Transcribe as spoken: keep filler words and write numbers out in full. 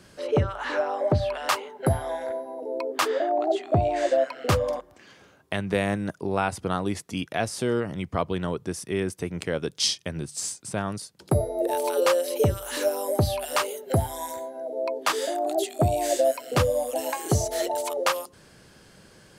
Feel a house right now. Would you even know? And then last but not least, de-esser, and you probably know what this is, taking care of the ch and the s sounds. If I left your house right now, would you even notice? If I